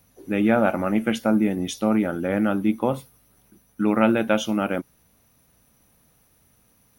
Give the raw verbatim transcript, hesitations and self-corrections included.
Deiadar manifestaldien historian lehen aldikoz, lurraldetasunaren